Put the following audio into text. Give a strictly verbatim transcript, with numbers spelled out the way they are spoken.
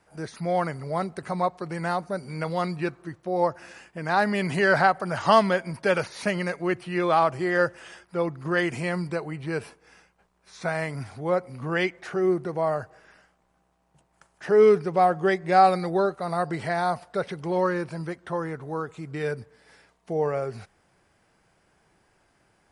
this morning, one to come up for the announcement and the one just before. And I'm in here happen to hum it instead of singing it with you out here. Those great hymns that we just sang. What great truth of our truths of our great God and the work on our behalf. Such a glorious and victorious work He did for us.